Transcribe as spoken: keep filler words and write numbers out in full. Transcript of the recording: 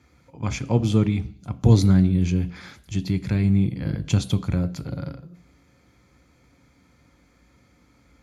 vaše obzory a poznanie, že, že tie krajiny častokrát